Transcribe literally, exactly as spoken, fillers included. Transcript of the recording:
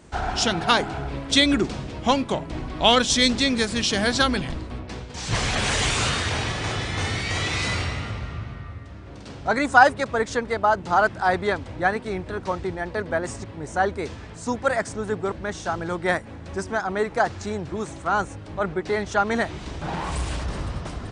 Shanghai, Chengdu, Hong Kong और शेनजिंग जैसे शहर शामिल हैं। अग्नि फाइव के परीक्षण के बाद भारत आई बी एम यानी कि इंटरकॉन्टिनेंटल बैलिस्टिक मिसाइल के सुपर एक्सक्लूसिव ग्रुप में शामिल हो गया है, जिसमें अमेरिका, चीन, रूस, फ्रांस और ब्रिटेन शामिल हैं।